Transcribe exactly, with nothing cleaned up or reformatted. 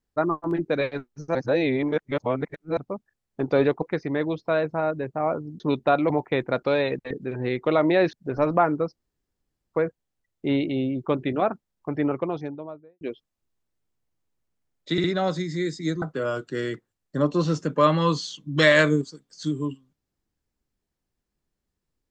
no me interesa esa de investigación de qué es esto. Entonces yo creo que sí me gusta esa, de esa, disfrutarlo, como que trato de, de, de seguir con la mía, de, de esas bandas, pues, y, y continuar, continuar conociendo más de ellos. Sí, no, sí, sí, sí, es la que, que nosotros este, podamos ver su,